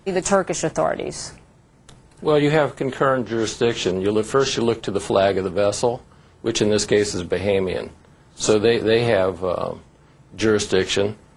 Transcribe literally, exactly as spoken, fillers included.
the Turkish authorities? Well, you have concurrent jurisdiction. You look, first you look to the flag of the vessel, which in this case is Bahamian. So they, they have uh, jurisdiction.